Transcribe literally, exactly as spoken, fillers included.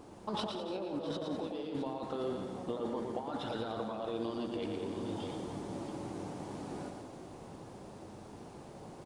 सबको यही बात लगभग पांच हजार बार इन्होंने कही।